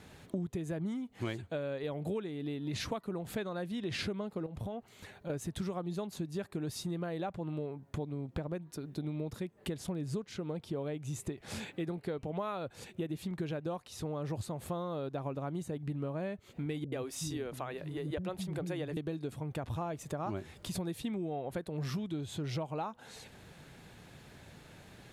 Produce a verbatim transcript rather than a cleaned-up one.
ou tes amis. Oui. Euh, et en gros, les, les, les choix que l'on fait dans la vie, les chemins que l'on prend, euh, c'est toujours amusant de se dire que le cinéma est là pour nous, pour nous permettre de nous montrer quels sont les autres chemins qui auraient existé. Et donc, euh, pour moi, il euh, y a des films que j'adore qui sont Un jour sans fin euh, d'Harold Ramis avec Bill Murray, mais il y a aussi, enfin, euh, il y, y, y a plein de films comme ça. Il y a La Vie est belle de Frank Capra, et cetera, ouais. qui sont des films où en fait on joue de ce genre-là.